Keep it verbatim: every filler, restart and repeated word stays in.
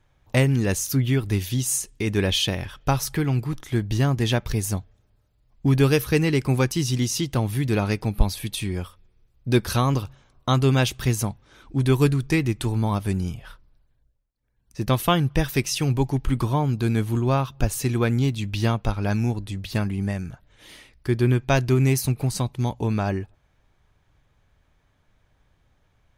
haine la souillure des vices et de la chair, parce que l'on goûte le bien déjà présent, ou de réfréner les convoitises illicites en vue de la récompense future, de craindre un dommage présent, ou de redouter des tourments à venir. C'est enfin une perfection beaucoup plus grande de ne vouloir pas s'éloigner du bien par l'amour du bien lui-même, que de ne pas donner son consentement au mal,